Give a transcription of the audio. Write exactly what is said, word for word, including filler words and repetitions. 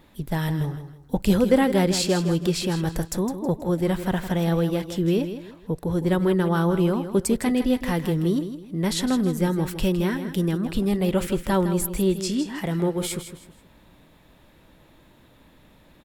Ithano, ukihũthĩra ngari cia mũingĩ cia matatũ, ũkũhũthĩra barabara ya Waiyaki Way, ũkũhũthĩra mwena wa ũrĩo, ũtuĩkanĩrie Kangemi, National Museum of Kenya, nginya mũkinye Nairobi Town Stage, harĩa mũgũcuka.